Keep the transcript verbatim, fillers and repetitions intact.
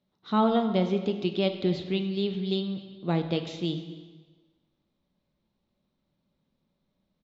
How long does it take to get to Springleaf Link by taxi?